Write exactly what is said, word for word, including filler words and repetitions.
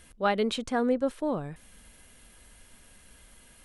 Why didn't you tell me before?